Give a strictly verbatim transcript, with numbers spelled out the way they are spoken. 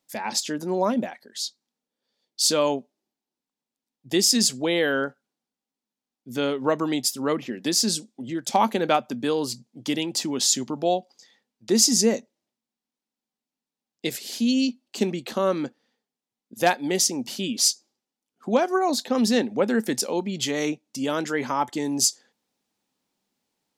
faster than the linebackers. So this is where the rubber meets the road here. This is, you're talking about the Bills getting to a Super Bowl. This is it. If he can become that missing piece, whoever else comes in, whether if it's O B J, DeAndre Hopkins,